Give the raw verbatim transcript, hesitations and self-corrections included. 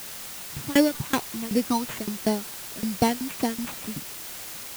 Private Park Medical Center in Benson Street.